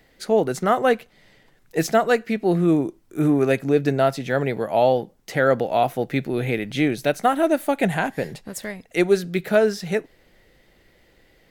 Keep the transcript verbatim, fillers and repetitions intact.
old. It's not like it's not like people who who like lived in Nazi Germany were all terrible, awful people who hated Jews. That's not how that fucking happened. That's right. It was because Hitler